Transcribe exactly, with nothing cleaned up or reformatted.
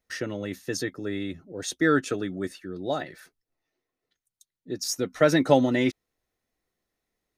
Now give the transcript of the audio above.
emotionally, physically, or spiritually with your life. It's the present culmination